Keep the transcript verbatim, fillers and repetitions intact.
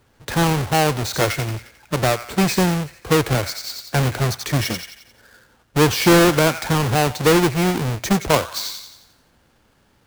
town hall discussion about policing, protests, and the Constitution. We'll share that town hall today with you in two parts.